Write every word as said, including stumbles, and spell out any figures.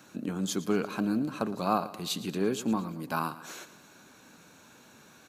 연습을 하는 하루가 되시기를 소망합니다.